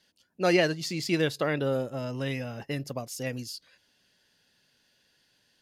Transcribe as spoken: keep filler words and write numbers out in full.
No, yeah, you see, you see, they're starting to uh, lay a hint about Sammy's